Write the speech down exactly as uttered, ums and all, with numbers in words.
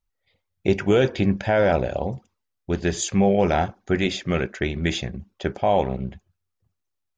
It worked in parallel with the smaller British military mission to Poland.